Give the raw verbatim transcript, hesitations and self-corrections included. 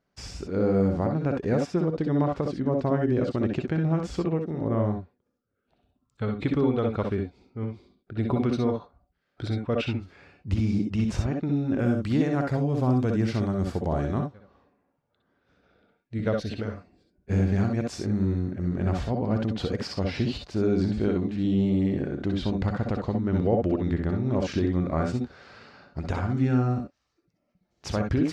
Das, äh, war denn das erste, was du gemacht hast, über Tage, dir erstmal eine Kippe in den Hals zu drücken, oder? Ja, Kippe und dann Kaffee. Ja. Mit den Kumpels noch ein bisschen quatschen. Die, die Zeiten äh, Bier in der Kaue waren bei dir schon lange vorbei, ne? Die gab es nicht mehr. Äh, wir haben jetzt im, im, in der Vorbereitung zur Extraschicht äh, sind wir irgendwie durch so ein paar Katakomben im Rohrboden gegangen, auf Schlägen und Eisen. Und da haben wir zwei Pilze